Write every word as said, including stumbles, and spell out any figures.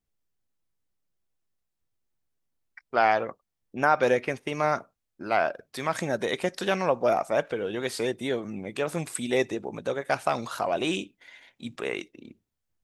Claro. Nada, pero es que encima, la... tú imagínate, es que esto ya no lo puedes hacer, pero yo qué sé, tío, me quiero hacer un filete, pues me tengo que cazar un jabalí y, pues,